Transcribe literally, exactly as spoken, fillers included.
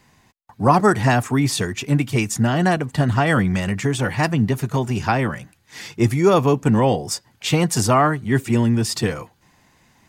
Robert Half research indicates nine out of ten hiring managers are having difficulty hiring. If you have open roles, chances are you're feeling this too.